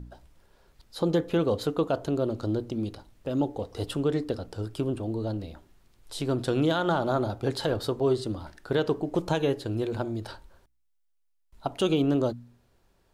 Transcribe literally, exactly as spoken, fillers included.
손댈 필요가 없을 것 같은 거는 건너뜁니다. 빼먹고 대충 그릴 때가 더 기분 좋은 것 같네요. 지금 정리 하나 안 하나 별 차이 없어 보이지만 그래도 꿋꿋하게 정리를 합니다. 앞쪽에 있는 건